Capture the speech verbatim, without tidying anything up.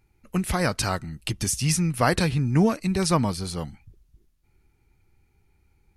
und Feiertagen gibt es diesen weiterhin nur in der Sommersaison.